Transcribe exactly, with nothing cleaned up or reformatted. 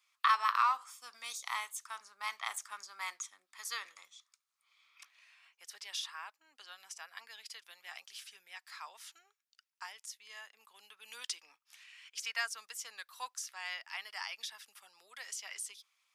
aber auch für mich als Konsument, als Konsumentin persönlich. Jetzt wird ja Schaden besonders dann angerichtet, wenn wir eigentlich viel mehr kaufen, als wir im Grunde benötigen. Ich sehe da so ein bisschen eine Krux, weil eine der Eigenschaften von Mode ist ja, ist sich